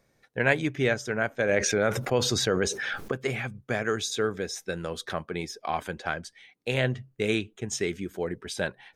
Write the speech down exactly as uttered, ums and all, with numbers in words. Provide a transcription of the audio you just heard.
They're not U P S, they're not FedEx, they're not the Postal Service, but they have better service than those companies oftentimes, and they can save you forty percent.